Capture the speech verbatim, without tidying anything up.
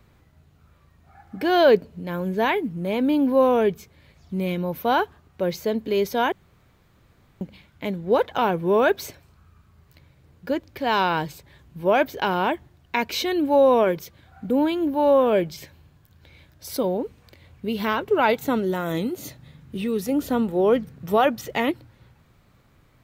Good. Nouns are naming words. Name of a person, place or. And what are verbs? Good class. Verbs are action words, doing words. So, we have to write some lines using some word, verbs and